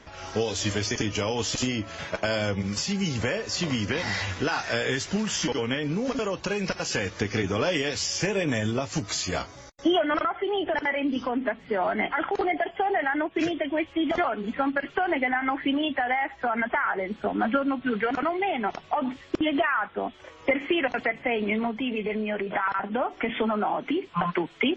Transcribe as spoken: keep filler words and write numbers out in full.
o si festeggia o si, ehm, si vive, si vive la eh, espulsione numero trentasette, credo. Lei è Serenella Fucsia. Io non ho finito la rendicontazione, alcune persone l'hanno finita questi giorni, sono persone che l'hanno finita adesso a Natale, insomma, giorno più, giorno meno. Ho spiegato per filo e per segno i motivi del mio ritardo, che sono noti a tutti,